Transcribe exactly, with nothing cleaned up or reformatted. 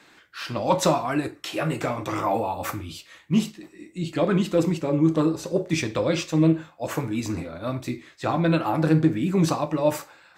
Schnauzer alle kerniger und rauer auf mich. Nicht, ich glaube nicht, dass mich da nur das Optische täuscht, sondern auch vom Wesen her. Ja. Sie, sie haben einen anderen Bewegungsablauf